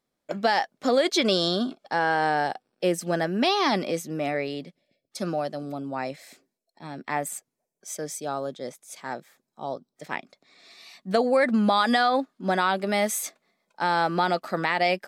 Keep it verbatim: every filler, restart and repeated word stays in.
but polygyny uh, is when a man is married to more than one wife, um, as sociologists have all defined. The word mono, monogamous, uh, monochromatic,